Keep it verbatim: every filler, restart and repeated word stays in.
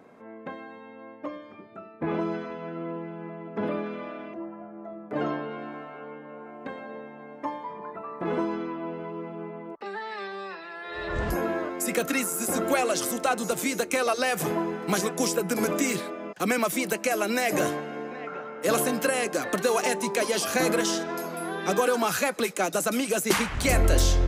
Cicatrizes e sequelas, resultado da vida que ela leva, mas lhe custa admitir a mesma vida que ela nega. Ela se entrega, perdeu a ética e as regras. Agora é uma réplica das amigas irrequietas.